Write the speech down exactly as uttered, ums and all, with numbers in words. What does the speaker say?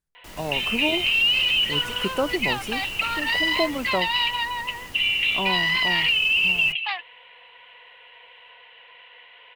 어 그거 뭐지? 그 떡이 뭐지? 콩 콩고물떡. 어 어. 어.